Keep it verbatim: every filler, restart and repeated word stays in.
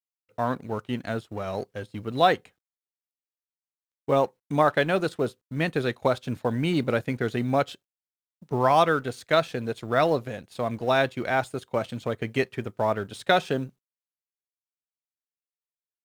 aren't working as well as you would like? Well, Mark, I know this was meant as a question for me, but I think there's a much broader discussion that's relevant. So I'm glad you asked this question so I could get to the broader discussion.